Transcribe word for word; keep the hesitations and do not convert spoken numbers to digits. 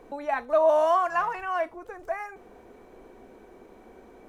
กูอยากรู้เล่าให้หน่อยกูตื่นเต้น